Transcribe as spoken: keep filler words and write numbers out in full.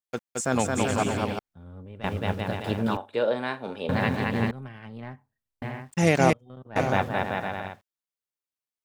ก็สนุกดีครับเออมีแบบมีแบบแบบกินนอกเยอะนะผมเห็นนะอาหารก็มาอย่างงี้นะนะใช่เอครับอแบบแบบแบบแบบแบบ